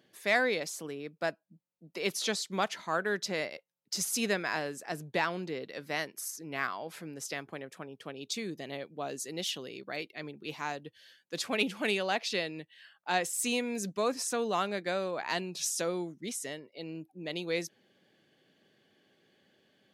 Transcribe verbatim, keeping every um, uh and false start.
nefariously, but it's just much harder to to see them as as bounded events now from the standpoint of twenty twenty-two than it was initially, right? I mean, we had the twenty twenty election uh, seems both so long ago and so recent in many ways.